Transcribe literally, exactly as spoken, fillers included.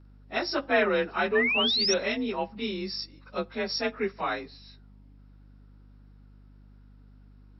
As a parent, I don't consider any of these a sacrifice.